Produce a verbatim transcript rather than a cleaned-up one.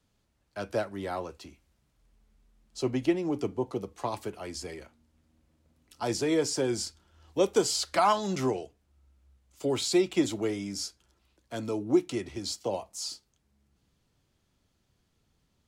at that reality. So beginning with the book of the prophet Isaiah. Isaiah says, "Let the scoundrel forsake his ways and the wicked his thoughts."